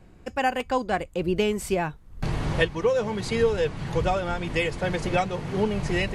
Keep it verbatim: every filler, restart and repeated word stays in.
para recaudar evidencia. El Buró de Homicidio del Condado de Miami-Dade está investigando un incidente